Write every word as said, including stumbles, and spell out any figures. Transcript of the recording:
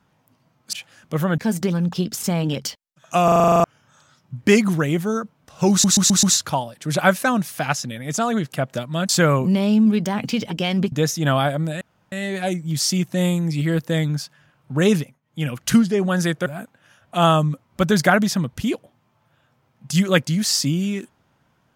But from a... Because Dylan keeps saying it. Uh, big raver post-college, which I've found fascinating. It's not like we've kept up much, so... Name redacted again. This, you know, I, I'm, I, I, you see things, you hear things, raving, you know, Tuesday, Wednesday, Thursday, um, but there's got to be some appeal. Do you, like, do you see